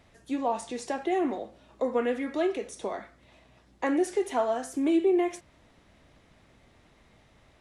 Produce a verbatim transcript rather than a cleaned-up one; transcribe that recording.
you lost your stuffed animal, or one of your blankets tore. And this could tell us maybe next